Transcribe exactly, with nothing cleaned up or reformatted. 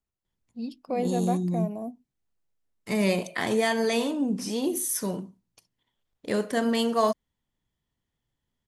Que coisa E bacana. é, aí além disso, eu também gosto.